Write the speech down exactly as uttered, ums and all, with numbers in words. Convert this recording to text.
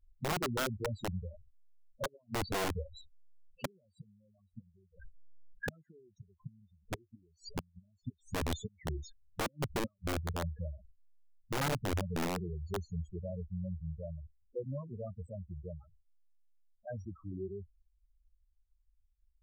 May the Lord bless you today. Everyone will say this. True wrestling no one can do that. Contrary to the claims of atheists and agnostics for the centuries, the only philosophy is without God. The only can have a later existence without a convention God, but not without the fact of God. As the Creator,